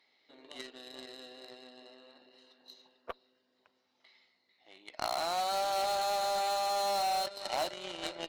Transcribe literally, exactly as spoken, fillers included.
گرفت. هیئت حریم